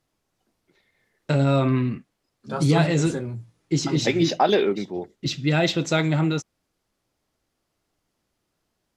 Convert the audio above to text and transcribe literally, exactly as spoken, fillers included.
Ähm, ja, also ich, ich, eigentlich ich, alle irgendwo. Ich, ja, ich würde sagen, wir haben das